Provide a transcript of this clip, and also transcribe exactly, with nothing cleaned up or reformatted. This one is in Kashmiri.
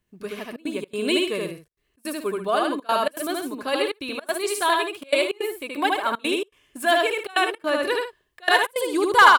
بہٕ ہیٚکہٕ نہٕ یقینٕی کٔرتھ ز فٹ بال مقابلس منٛز مخٲلف ٹیمس نش سانہ کھیل ہنٛز حکمت عملی ظٲہر کرنہٕ خٲطرٕ کرکھ ژٕ یوٗتاہ۔